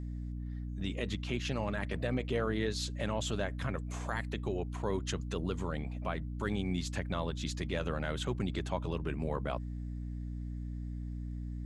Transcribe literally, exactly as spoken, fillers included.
the educational and academic areas, and also that kind of practical approach of delivering by bringing these technologies together. And I was hoping you could talk a little bit more about